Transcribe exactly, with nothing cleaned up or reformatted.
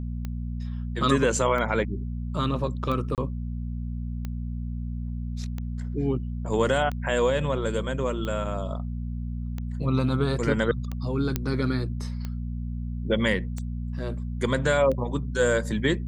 انا ابتدي فك... اسوي انا على كده. انا فكرت اهو. قول. هو ده حيوان ولا جماد ولا ولا نبات؟ ولا لا. نبات؟ هقول لك ده جماد. جماد. حلو. الجماد ده موجود في البيت؟